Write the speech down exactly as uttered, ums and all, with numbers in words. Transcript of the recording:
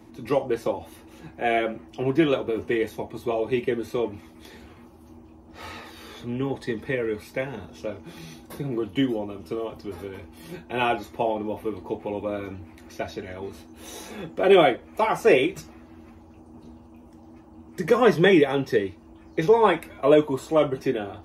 to drop this off. Um, and we did a little bit of beer swap as well. He gave us some, some naughty Imperial Stout, so I think I'm going to do one of them tonight, to be fair. And I just pawned them off with a couple of um, session ales. But anyway, that's it. The guy's made it, hasn't he? It's like a local celebrity now.